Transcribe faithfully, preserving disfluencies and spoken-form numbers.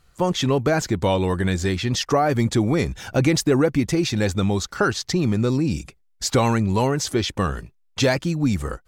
functional basketball organization striving to win against their reputation as the most cursed team in the league. Starring Lawrence Fishburne, Jackie Weaver,